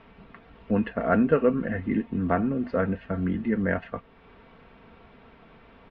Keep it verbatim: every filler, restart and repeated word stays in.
Unter anderem erhielten Mann und seine Familie mehrfach